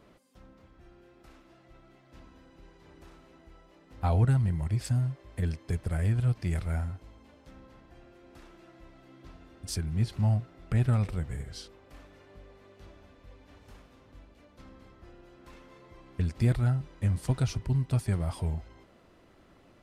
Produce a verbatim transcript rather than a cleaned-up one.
Ahora memoriza el tetraedro tierra. Es el mismo, pero al revés. El tierra enfoca su punto hacia abajo.